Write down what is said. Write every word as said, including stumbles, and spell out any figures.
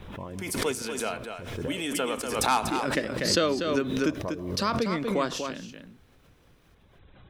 Pizza places are done. We need to talk about pizza toppings. Okay, okay. So, so the, the, the, the topping in question